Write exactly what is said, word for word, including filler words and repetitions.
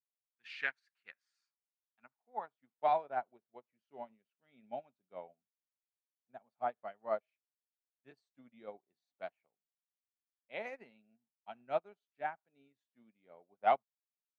the chef's kiss. And of course, you follow that with what you saw on your screen moments ago, and that was Hi-Fi Rush. This studio is special. Adding another Japanese studio without